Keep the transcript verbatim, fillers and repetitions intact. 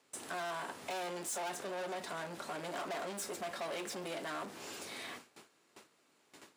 Uh, and so I spend a lot of my time climbing up mountains with my colleagues from Vietnam.